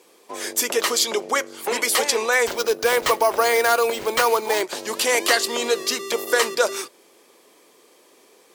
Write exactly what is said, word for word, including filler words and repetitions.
T K pushing the whip, we be switching lanes with a dame from Bahrain. I don't even know her name. You can't catch me in a Jeep Defender.